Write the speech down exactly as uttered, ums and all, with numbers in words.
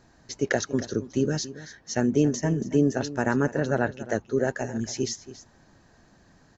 característiques constructives s'endinsen dins els paràmetres de l'arquitectura academicista.